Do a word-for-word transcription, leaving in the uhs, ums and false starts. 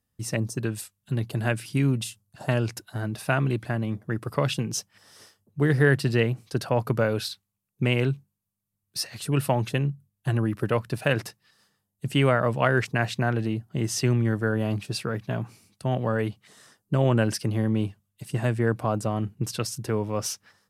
sensitive and it can have huge health and family planning repercussions. We're here today to talk about male sexual function and reproductive health. If you are of Irish nationality, I assume you're very anxious right now. Don't worry, no one else can hear me. If you have earpods on, it's just the two of us.